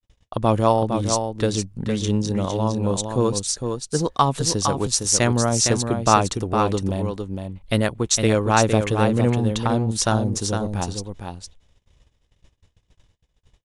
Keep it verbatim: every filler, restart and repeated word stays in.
about all about these all desert regions and along those coasts, coasts, little offices at which the samurai says goodbye to the world of men, of men and at which and they arrive after their minimum time of silence is overpast.